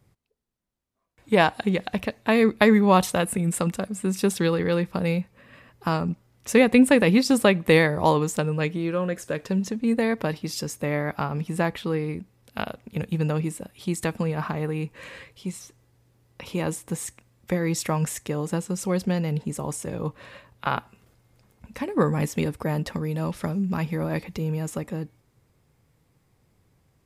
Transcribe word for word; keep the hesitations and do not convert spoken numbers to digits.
Yeah, yeah, I, I, I rewatch that scene sometimes. It's just really, really funny. Um, so yeah, things like that. He's just like there all of a sudden. Like you don't expect him to be there, but he's just there. Um, he's actually, uh, you know, even though he's he's definitely a highly, he's he has this very strong skills as a swordsman, and he's also, uh, kind of reminds me of Gran Torino from My Hero Academia as like a